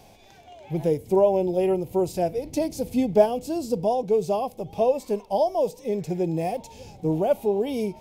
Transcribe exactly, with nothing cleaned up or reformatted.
with a throw in later in the first half. It takes a few bounces. The ball goes off the post and almost into the net. The referee